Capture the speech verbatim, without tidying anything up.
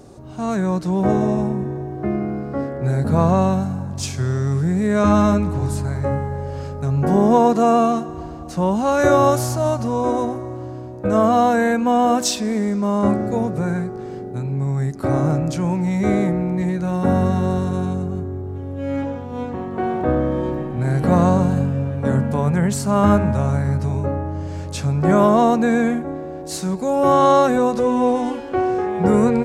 하여도 내가 주위한 곳에 남보다 더하였어도 나의 마지막 고백, 난 무익한 종입니다. 내가 열 번을 산다 해도 천년을 수고하여도 눈